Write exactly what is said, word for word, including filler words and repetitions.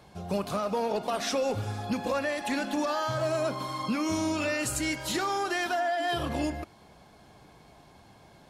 Contre un bon repas chaud, nous prenait une toile, nous récitions des vers groupés.